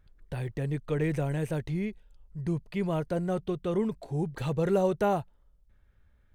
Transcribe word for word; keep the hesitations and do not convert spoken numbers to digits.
टायटॅनिककडे जाण्यासाठी डुबकी मारताना तो तरुण खूप घाबरला होता.